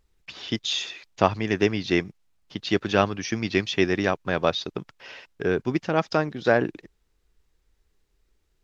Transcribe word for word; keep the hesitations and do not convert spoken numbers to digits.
hiç tahmin edemeyeceğim, hiç yapacağımı düşünmeyeceğim şeyleri yapmaya başladım. Ee, bu bir taraftan güzel.